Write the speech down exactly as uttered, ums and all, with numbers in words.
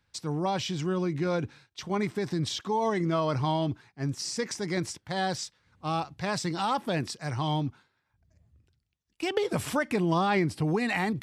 The rush is really good. twenty-fifth in scoring, though, at home, and sixth against pass uh, passing offense at home. Give me the frickin' Lions to win and